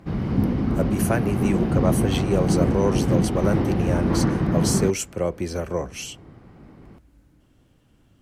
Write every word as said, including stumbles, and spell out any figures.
Epifani diu que va afegir als errors dels valentinians els seus propis errors.